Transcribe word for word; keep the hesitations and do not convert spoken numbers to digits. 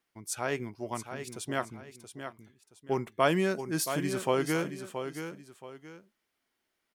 und zeigen und woran kann ich das merken. Und bei mir ist für diese Folge